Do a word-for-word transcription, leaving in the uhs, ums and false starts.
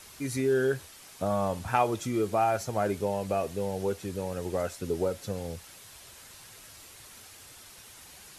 easier? Um, how would you advise somebody going about doing what you're doing in regards to the webtoon?